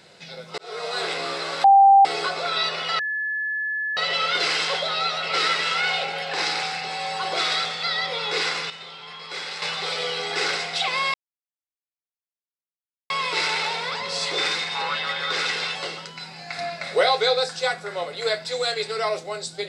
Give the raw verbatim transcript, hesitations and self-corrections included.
Well, Bill, let's chat for a moment. You have two Emmys, no dollars, one spin.